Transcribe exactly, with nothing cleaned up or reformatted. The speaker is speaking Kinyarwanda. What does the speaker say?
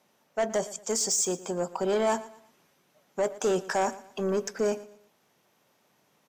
badafite sosiyete bakorera bateka imitwe